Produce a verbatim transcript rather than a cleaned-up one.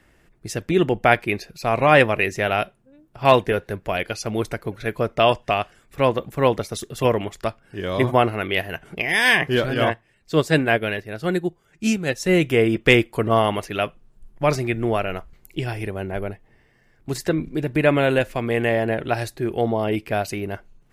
missä Bilbo Baggins saa raivarin siellä haltijoiden paikassa. Muistatko, kun se koittaa ottaa Froltasta sormusta niin vanhana miehenä. Jo, jo. Se on sen näköinen siinä. Se on niinku ihme C G I-peikko naama sillä, varsinkin nuorena. Ihan hirveän näköinen. Mutta sitten mitä pidemmälle leffa menee ja ne lähestyy omaa ikää siinä,